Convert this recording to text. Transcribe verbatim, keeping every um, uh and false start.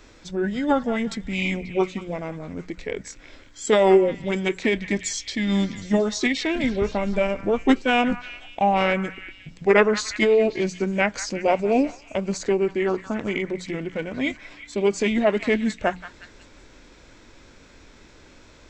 where you are going to be working one-on-one with the kids. So when the kid gets to your station, you work on the work with them on whatever skill is the next level of the skill that they are currently able to do independently. So let's say you have a kid who's practicing